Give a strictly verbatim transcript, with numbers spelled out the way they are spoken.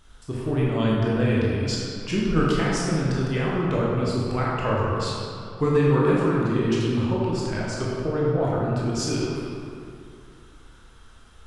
The forty-nine Danaides, Jupiter cast them into the outer darkness of black Tartarus, where they were ever engaged in the hopeless task of pouring water into a sieve.